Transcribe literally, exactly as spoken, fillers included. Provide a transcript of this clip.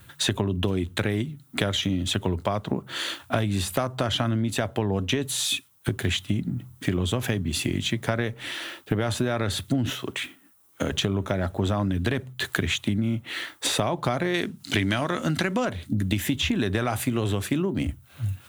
secolul doi trei, chiar și în secolul patru, a existat așa numiți apologeți creștini, filozofi ai bisericii, care trebuia să dea răspunsuri celor care acuzau nedrept creștinii sau care primeau întrebări dificile de la filozofii lumii.